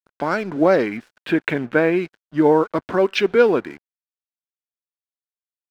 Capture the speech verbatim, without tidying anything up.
find ways to convey your approachability.